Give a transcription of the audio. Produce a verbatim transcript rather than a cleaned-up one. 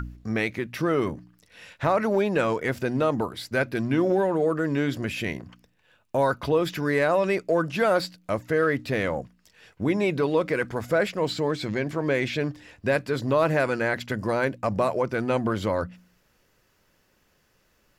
make it true. How do we know if the numbers that the New World Order news machine are close to reality or just a fairy tale? We need to look at a professional source of information that does not have an axe to grind about what the numbers are.